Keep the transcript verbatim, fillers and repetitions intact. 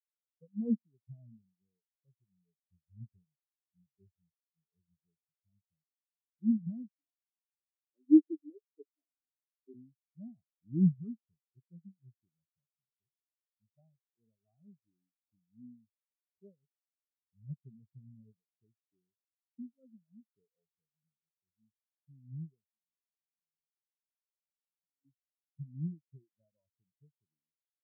But most of the time, in the, especially when we're presenting in a business and organizational context, we have that. And we should make the time to yeah, rehearse it. It doesn't make you less authentic. In fact, it allows you to use tricks, much in the same way that Shakespeare, he wasn't after Othello because he, he knew that he communicate that authenticity